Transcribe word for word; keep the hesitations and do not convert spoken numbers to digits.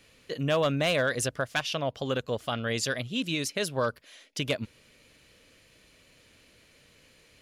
Noah Mayer is a professional political fundraiser, and he views his work to get